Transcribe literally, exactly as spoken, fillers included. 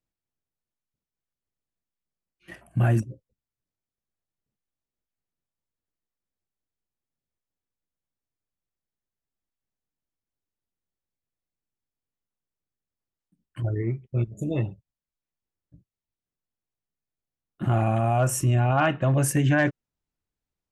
Mas aí, foi isso mesmo. Ah, sim. Ah, então você já é